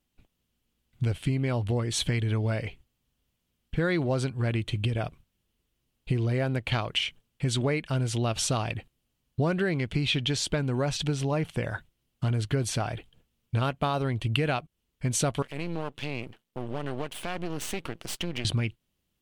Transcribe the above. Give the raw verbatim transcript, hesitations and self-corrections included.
The female voice faded away. Perry wasn't ready to get up. He lay on the couch, his weight on his left side, wondering if he should just spend the rest of his life there, on his good side, not bothering to get up and suffer any more pain or wonder what fabulous secret the Stooges might.